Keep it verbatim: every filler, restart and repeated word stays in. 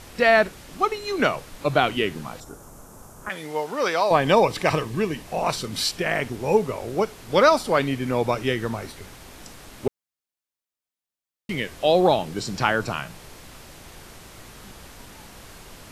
Dad, what do you know about Jägermeister? I mean, well, really, all I know is it's got a really awesome stag logo. What what else do I need to know about Jägermeister? Well, you're getting it all wrong this entire time.